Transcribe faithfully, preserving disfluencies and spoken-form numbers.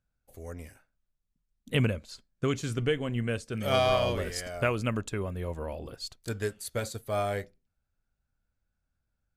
California. M and M's, which is the big one you missed in the overall oh, list. Yeah. That was number two on the overall list. Did it specify